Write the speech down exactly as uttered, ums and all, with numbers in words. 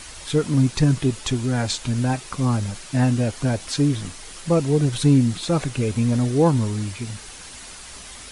certainly tempted to rest in that climate and at that season, but would have seemed suffocating in a warmer region.